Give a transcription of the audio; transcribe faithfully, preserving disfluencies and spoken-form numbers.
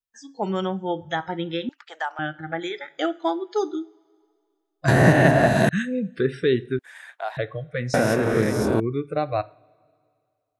como eu não vou dar pra ninguém, porque dá maior trabalheira, eu como tudo. Perfeito. A recompensa foi todo o trabalho.